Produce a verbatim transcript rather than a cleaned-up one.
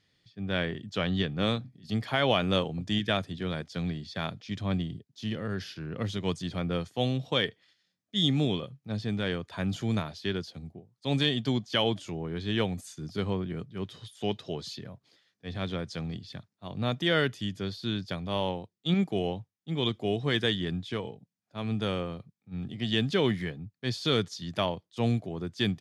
现在一转眼呢，已经开完了。我们第一大题就来整理一下 G 二十 G 二十 二十国集团的峰会闭幕了。那现在有谈出哪些的成果？中间一度焦灼，有些用词最后有有所妥协哦。等一下就来整理一下。好，那第二题则是讲到英国，英国的国会在研究他们的嗯一个研究员被涉及到中国的间谍